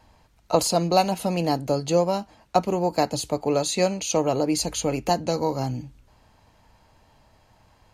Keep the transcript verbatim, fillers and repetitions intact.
El semblant efeminat del jove ha provocat especulacions sobre la bisexualitat de Gauguin.